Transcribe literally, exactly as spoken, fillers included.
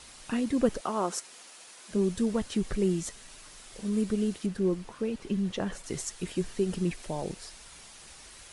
I do but ask, though do what you please, only believe you do a great injustice if you think me false.